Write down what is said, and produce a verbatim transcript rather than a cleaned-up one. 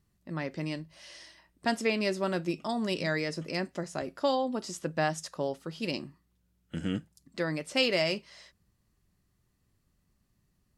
in my opinion. Pennsylvania is one of the only areas with anthracite coal, which is the best coal for heating. Mm-hmm. During its heyday,